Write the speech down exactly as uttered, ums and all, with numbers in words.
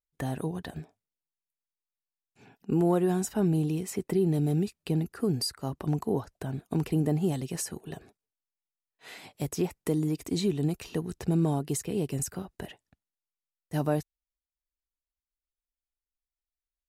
där orden. Mori och hans familj sitter inne med mycket kunskap om gåtan omkring den heliga solen. Ett jättelikt gyllene klot med magiska egenskaper. Det har varit